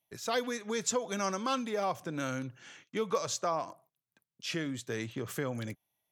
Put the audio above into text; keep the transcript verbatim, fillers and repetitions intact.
Say we, we're talking on a Monday afternoon, you've got to start Tuesday, you're filming again.